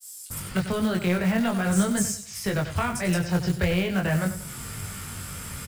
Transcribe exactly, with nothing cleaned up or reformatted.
man har fået noget gave. Det handler om, er der noget, man sætter frem eller tager tilbage, når det er, man